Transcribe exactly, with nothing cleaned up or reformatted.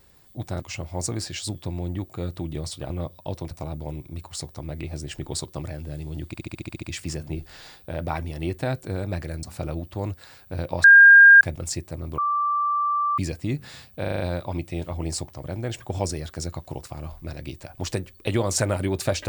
utánosan hazavisz, és az úton mondjuk tudja azt, hogy automatálában mikor szoktam megéhezni, és mikor szoktam rendelni mondjuk és fizetni bármilyen ételt, megrendz a fele úton, azt kedvenc éttermemből fizeti, amit én, ahol én szoktam rendelni, és mikor hazaérkezek, akkor ott vár a meleg étel. Most egy, egy olyan szenáriót festem